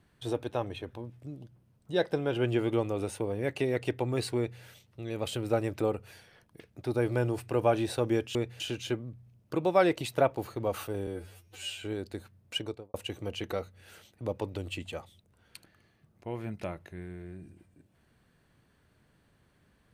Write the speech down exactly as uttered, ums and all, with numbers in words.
że zapytamy się, jak ten mecz będzie wyglądał ze Słowenią? Jakie, jakie pomysły waszym zdaniem Tlor tutaj w menu wprowadzi sobie? Czy, czy, czy próbowali jakichś trapów chyba w, przy tych przygotowawczych meczykach chyba pod Doncicia? Powiem tak.